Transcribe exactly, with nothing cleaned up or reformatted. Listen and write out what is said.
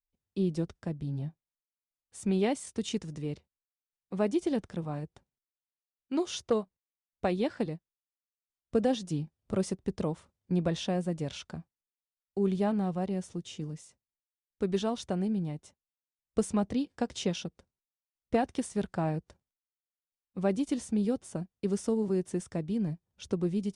и идет к кабине. Смеясь, стучит в дверь. Водитель открывает. «Ну что, поехали?» «Подожди», – просит Петров, небольшая задержка. У Ульяны авария случилась. Побежал штаны менять. Посмотри, как чешет. Пятки сверкают. Водитель смеется и высовывается из кабины, чтобы видеть